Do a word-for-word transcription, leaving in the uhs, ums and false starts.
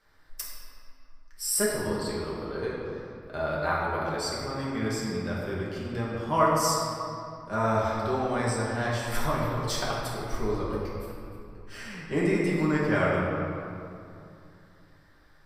سه تا بازی رو داره. در مورد بررسی کنیم. میرسیم این دفعه به کینگدم هارتس دو ممیز هشت فاینال چپتر پرولوگ. این دیگه دیوونه کردم.